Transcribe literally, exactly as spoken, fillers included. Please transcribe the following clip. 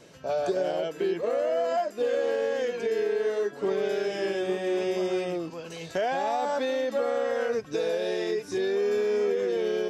Happy birthday, dear Quinn. Happy birthday to you.